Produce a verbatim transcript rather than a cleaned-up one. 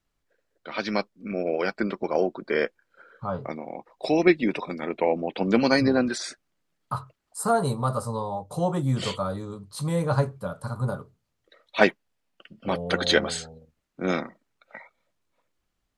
が始まっ、もうやってるとこが多くて、はい。あの、神戸牛とかになるともうとんでもない値段です。あ、さらにまたその、神戸牛とかいう地名が入ったら高くなる。はい。全く違います。おー。うん。